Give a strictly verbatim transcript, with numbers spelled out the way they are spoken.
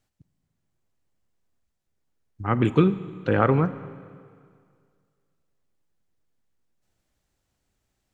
हाँ बिल्कुल, तैयार हूँ मैं।